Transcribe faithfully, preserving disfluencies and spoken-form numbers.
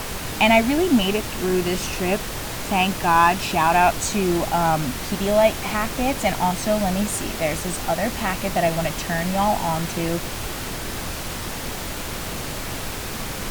And I really made it through this trip. Thank God. Shout out to um, Pedialyte packets. And also, let me see. There's this other packet that I want to turn y'all on to.